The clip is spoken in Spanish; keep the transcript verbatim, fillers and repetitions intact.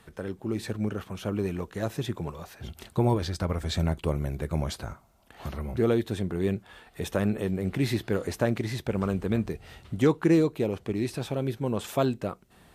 apretar el culo y ser muy responsable de lo que haces y cómo lo haces. ¿Cómo ves esta profesión actualmente? ¿Cómo está, Juan Ramón? Yo la he visto siempre bien. Está en, en, en crisis, pero está en crisis permanentemente. Yo creo que a los periodistas ahora mismo nos falta